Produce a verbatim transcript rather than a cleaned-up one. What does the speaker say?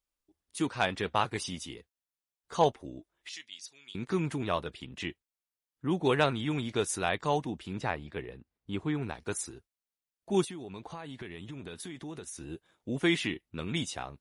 就看这八个细节。靠谱是比聪明更重要的品质。如果让你用一个词来高度评价一个人，你会用哪个词？过去我们夸一个人用的最多的词，无非是能力强、